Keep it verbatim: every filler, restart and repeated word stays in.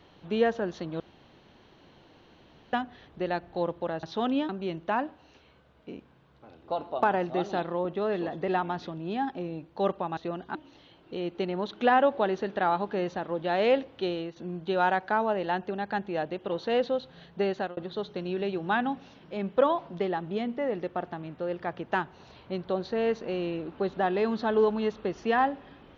días al señor de la Corporación Ambiental eh, para el desarrollo de la, de la Amazonía, eh, Corpo Amazon. Eh, tenemos claro cuál es el trabajo que desarrolla él, que es llevar a cabo adelante una cantidad de procesos de desarrollo sostenible y humano en pro del ambiente del departamento del Caquetá. Entonces, eh, pues darle un saludo muy especial